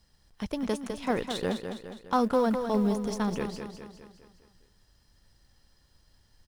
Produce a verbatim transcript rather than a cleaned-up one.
I think that's the carriage, sir. I'll go and call Mister Sanders.